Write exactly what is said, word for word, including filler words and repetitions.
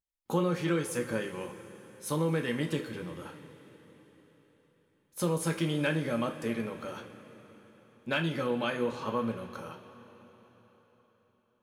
この広い世界をその目で見てくるのだ。その先に何が待っているのか、何がお前を阻むのか。